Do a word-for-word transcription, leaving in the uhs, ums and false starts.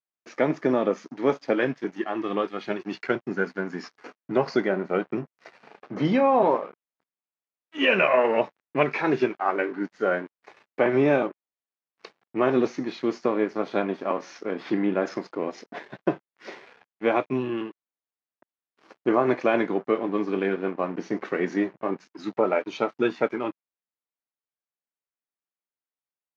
ist ganz genau das. Du hast Talente, die andere Leute wahrscheinlich nicht könnten, selbst wenn sie es noch so gerne sollten. Bio, genau. Man kann nicht in allem gut sein. Bei mir, meine lustige Schulstory ist wahrscheinlich aus äh, Chemie-Leistungskurs. Wir hatten, wir waren eine kleine Gruppe und unsere Lehrerin war ein bisschen crazy und super leidenschaftlich, hat den